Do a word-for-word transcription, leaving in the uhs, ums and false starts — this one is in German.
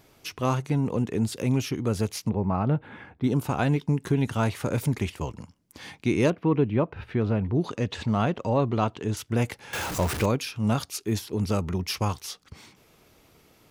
sprachigen und ins Englische übersetzten Romane, die im Vereinigten Königreich veröffentlicht wurden. Geehrt wurde Diop für sein Buch At Night All Blood is Black, auf Deutsch Nachts ist unser Blut schwarz.